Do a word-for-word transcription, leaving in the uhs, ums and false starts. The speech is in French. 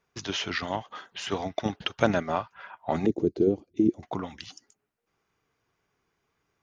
de ce genre se rencontrent au Panama, en Équateur et en Colombie.